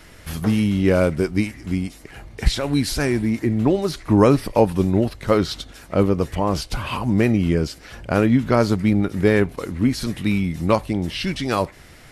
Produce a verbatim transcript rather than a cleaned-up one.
The, uh, the the the shall we say the enormous growth of the North Coast over the past how many years? And uh, you guys have been there recently, knocking, shooting out